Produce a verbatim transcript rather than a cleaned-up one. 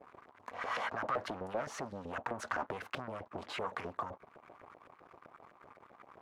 Naproti mně sedí japonská pěvkyně Michio Keiko.